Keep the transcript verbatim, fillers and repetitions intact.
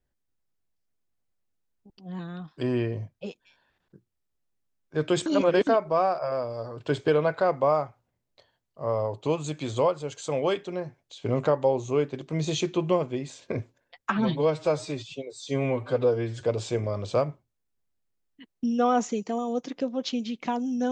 Ah, E e, eu tô esperando ali e- acabar. ah, eu tô esperando acabar ah, todos os episódios, acho que são oito, né? Tô esperando acabar os oito ali pra me assistir tudo de uma vez. Não ai, gosto de estar assistindo assim uma cada vez, cada semana, sabe? nossa, então a outra que eu vou te indicar não